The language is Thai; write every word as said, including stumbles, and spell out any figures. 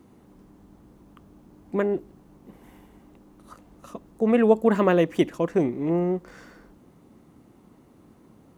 มันกูไม่รู้ว่ากูทำอะไรผิดเขาถึง